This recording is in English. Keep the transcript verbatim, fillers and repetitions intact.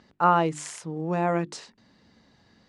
I swear it.